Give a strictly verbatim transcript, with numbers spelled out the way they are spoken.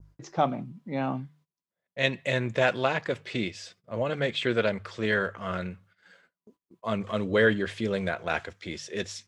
it's coming, you know. And and that lack of peace, I want to make sure that I'm clear on on on where you're feeling that lack of peace. It's